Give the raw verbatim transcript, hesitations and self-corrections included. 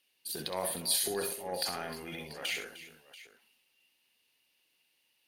He is the Dolphins' fourth all-time leading rusher.